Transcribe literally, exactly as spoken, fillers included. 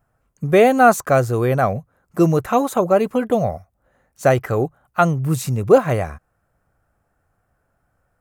बे नाजका जौयेनाव गोमोथाव सावगारिफोर दङ, जायखौ आं बुजिनोबो हाया!